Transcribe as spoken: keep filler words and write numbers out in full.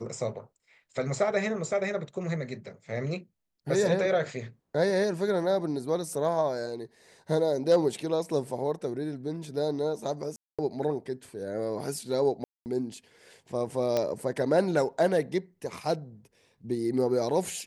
الاصابه. فالمساعده هنا المساعده هنا بتكون مهمه جدا، فاهمني؟ هي بس انت ايه هي رايك فيها؟ هي هي الفكره ان انا بالنسبه لي الصراحه يعني انا عندي مشكله اصلا في حوار تمرين البنش ده، ان انا ساعات بحس ان انا بتمرن كتف، يعني ما بحسش ان انا بتمرن بنش. ف ف فكمان لو انا جبت حد بي ما بيعرفش